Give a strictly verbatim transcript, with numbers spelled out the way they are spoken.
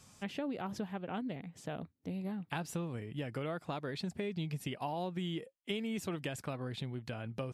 our show, we also have it on there. So there you go. Absolutely. Yeah. Go to our collaborations page and you can see all the, any sort of guest collaboration we've done, both